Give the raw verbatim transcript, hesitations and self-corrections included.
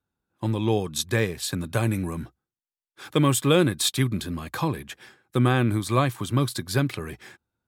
on the Lord's dais in the dining room. The most learned student in my college, the man whose life was most exemplary,